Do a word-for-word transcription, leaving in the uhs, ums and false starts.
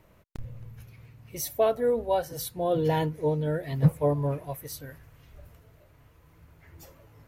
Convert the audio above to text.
His father was a small landowner and a former officer.